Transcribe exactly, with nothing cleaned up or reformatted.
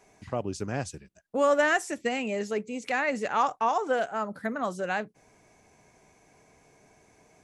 probably some acid in there. Well, that's the thing is like these guys, all, all the um, criminals that I've